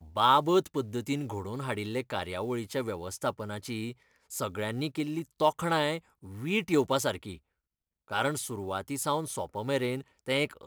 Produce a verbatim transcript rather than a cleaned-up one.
बाबत पद्दतीन घडोवन हाडिल्ले कार्यावळीच्या वेवस्थापनाची सगळ्यांनी केल्ली तोखणाय वीट येवपासारकी, कारण सुरवातीसावन सोंपमेरेन तें एक